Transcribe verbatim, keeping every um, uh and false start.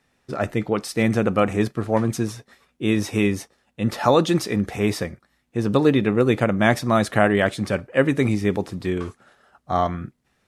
I think what stands out about his performances is his intelligence in pacing, his ability to really kind of maximize crowd reactions out of everything he's able to do. Um,